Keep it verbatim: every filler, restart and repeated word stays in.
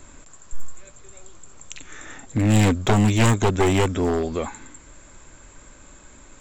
Нет, Дом Ягода я долго.